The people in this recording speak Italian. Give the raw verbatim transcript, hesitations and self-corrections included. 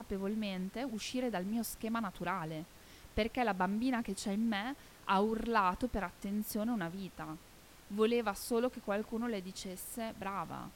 consapevolmente uscire dal mio schema naturale, perché la bambina che c'è in me ha urlato per attenzione una vita. Voleva solo che qualcuno le dicesse brava.